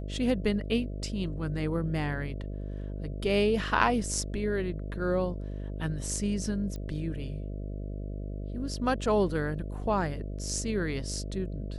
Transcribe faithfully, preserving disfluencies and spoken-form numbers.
She had been eighteen when they were married, a gay, high-spirited girl and the season's beauty. He was much older and a quiet, serious student.